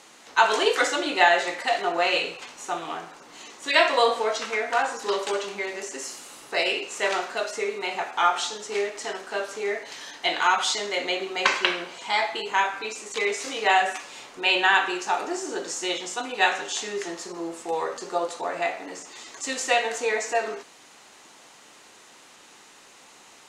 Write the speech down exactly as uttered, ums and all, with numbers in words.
I believe for some of you guys, you're cutting away someone. So we got the Wheel of Fortune here. Why is this Wheel of Fortune here? This is fate. Seven of Cups here. You may have options here. Ten of Cups here. An option that may be making you happy. High Priestess here. Some of you guys may not be talking. This is a decision. Some of you guys are choosing to move forward, to go toward happiness. Two sevens here. Seven.